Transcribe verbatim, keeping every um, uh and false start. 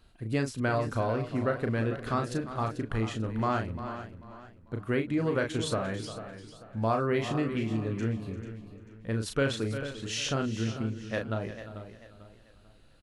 Against melancholy, he recommended constant occupation of mind, a great deal of exercise, moderation in eating and drinking, and especially to shun drinking at night.